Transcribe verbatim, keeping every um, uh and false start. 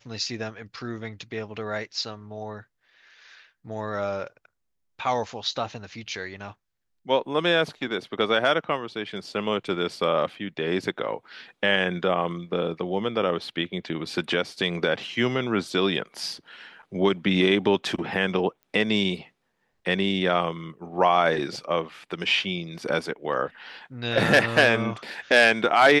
definitely see them improving to be able to write some more, more uh, powerful stuff in the future, you know? Well, let me ask you this because I had a conversation similar to this uh, a few days ago, and um, the the woman that I was speaking to was suggesting that human resilience would be able to handle any any um, rise of the machines, as it were. No. And and I